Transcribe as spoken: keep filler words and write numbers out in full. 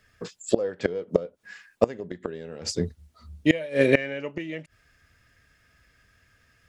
flair to it, but I think it'll be pretty interesting. Yeah, and, and it'll be interesting.